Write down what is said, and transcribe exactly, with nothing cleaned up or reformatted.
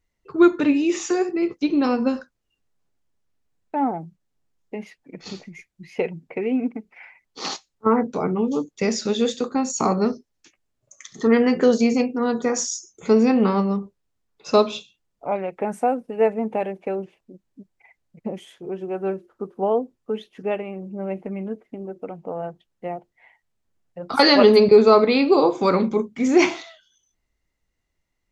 Com uma preguiça, nem te digo nada. Então, tens, que- tens que mexer um bocadinho. Ai, pá, não me apetece. Hoje eu estou cansada. Estou mesmo naqueles dias em que não me apetece fazer nada. Sabes? Olha, cansados devem estar aqueles os, os jogadores de futebol, depois de jogarem noventa minutos, ainda foram para lá festejar. É o Olha, mas Sporting, ninguém os obrigou. Foram porque quiser.